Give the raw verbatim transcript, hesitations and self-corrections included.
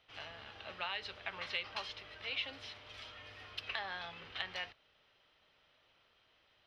uh, a rise of M R S A positive patients, um, and that